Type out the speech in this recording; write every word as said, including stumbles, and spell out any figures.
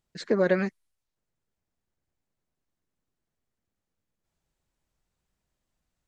इसके बारे में।